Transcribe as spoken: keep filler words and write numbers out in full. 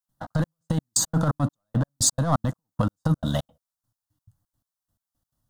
ସେଇ ବିଷୟକର୍ମ ଚଳାଇବା ବିଷୟରେ ଅନେକ ଉପଦେଶ ଦେଲେ।